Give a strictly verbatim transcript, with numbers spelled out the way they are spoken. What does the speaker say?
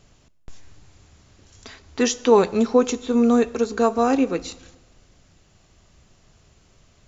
ты что не хочет со мной разговаривать